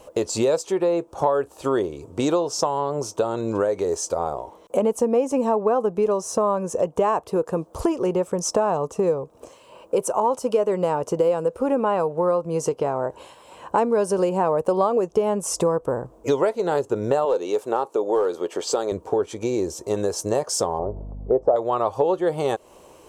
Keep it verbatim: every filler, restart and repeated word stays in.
It's Yesterday Part three, Beatles songs done reggae style. And it's amazing how well the Beatles songs adapt to a completely different style, too. It's all together now today on the Putumayo World Music Hour. I'm Rosalie Howarth, along with Dan Storper. You'll recognize the melody, if not the words, which are sung in Portuguese in this next song. It's I Want to Hold Your Hand.